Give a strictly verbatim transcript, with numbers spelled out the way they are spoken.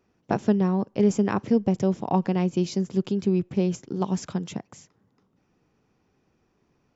but for now it is an uphill battle for organisations looking to replace lost contracts